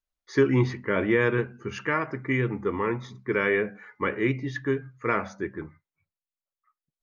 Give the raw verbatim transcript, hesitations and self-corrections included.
sil yn syn karriere ferskate kearen te mainsten krije mei eetyske fraachstikken.